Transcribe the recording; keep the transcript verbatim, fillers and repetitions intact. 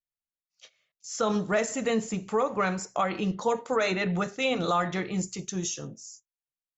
Some residency programs are incorporated within larger institutions.